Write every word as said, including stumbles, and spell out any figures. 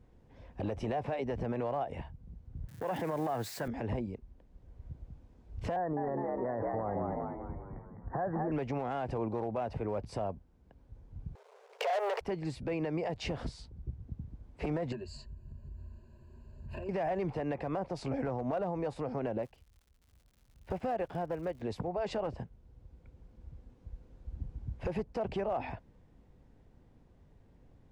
التي لا فائدة من ورائها، ورحم الله السمح الهين. ثانيا يا إخواني، هذه المجموعات أو الجروبات في الواتساب كأنك تجلس بين مئة شخص في مجلس، فإذا علمت أنك ما تصلح لهم ولا هم يصلحون لك ففارق هذا المجلس مباشرة، ففي الترك راحة.